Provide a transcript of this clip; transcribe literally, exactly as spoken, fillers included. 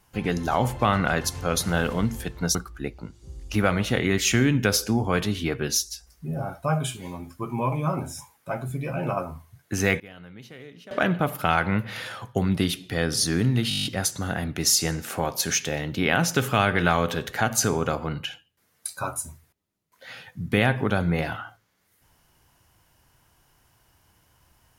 Laufbahn als Personal- und Fitness-Rückblicken. Lieber Michael, schön, dass du heute hier bist. Ja, danke schön und guten Morgen, Johannes. Danke für die Einladung. Sehr gerne, Michael. Ich habe ein paar Fragen, um dich persönlich erstmal ein bisschen vorzustellen. Die erste Frage lautet: Katze oder Hund? Katze. Berg oder Meer?